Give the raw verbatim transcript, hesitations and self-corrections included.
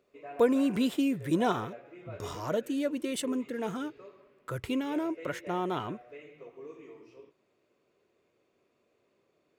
टिप्पणीभिः विना भारतीयविदेशमन्त्रिणः कठिनानां प्रश्नानां